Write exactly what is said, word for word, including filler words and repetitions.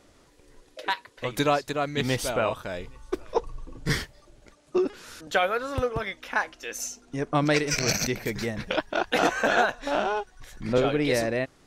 Oh, did I did I misspell? Okay. Joe, that doesn't look like a cactus. Yep, I made it into a dick again. Nobody Joe, had it.